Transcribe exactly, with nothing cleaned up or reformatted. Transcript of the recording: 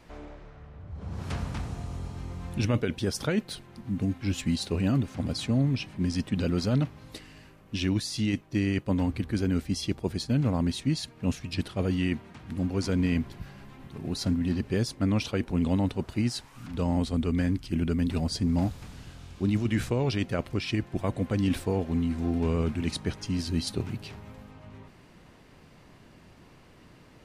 Je m'appelle Pierre Streit, donc je suis historien de formation, j'ai fait mes études à Lausanne. J'ai aussi été pendant quelques années officier professionnel dans l'armée suisse, puis ensuite j'ai travaillé de nombreuses années au sein de l'U D P S. Maintenant je travaille pour une grande entreprise dans un domaine qui est le domaine du renseignement. Au niveau du fort, j'ai été approché pour accompagner le fort au niveau euh, de l'expertise historique.